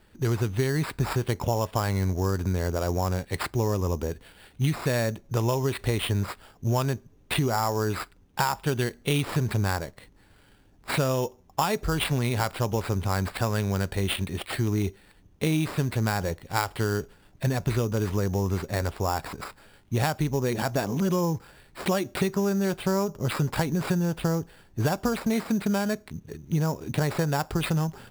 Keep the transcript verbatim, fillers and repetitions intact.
There was a very specific qualifying word in there that I want to explore a little bit. You said the low-risk patients one to two hours after they're asymptomatic. So I personally have trouble sometimes telling when a patient is truly asymptomatic after an episode that is labeled as anaphylaxis. You have people that have that little slight tickle in their throat or some tightness in their throat. Is that person asymptomatic? You know, can I send that person home?